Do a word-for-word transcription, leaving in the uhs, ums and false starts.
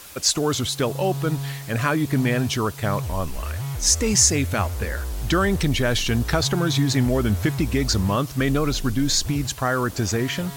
but stores are still open, and how you can manage your account online. Stay safe out there. During congestion, customers using more than fifty gigs a month may notice reduced speeds prioritization,